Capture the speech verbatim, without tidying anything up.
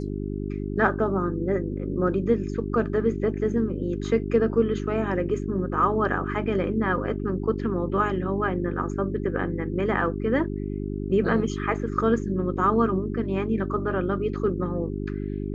لأ طبعًا، ل مريض السُكّر ده بالذات لازم يتcheck كده كل شوية على جسمه متعوّر أو حاجة، لإن أوقات من كتر موضوع اللي هو إن الأعصاب بتبقى منمّلة أو كده، بيبقى إمم. مش حاسس خالص إنه متعوّر وممكن يعني لا قدّر الله بيدخل ما هو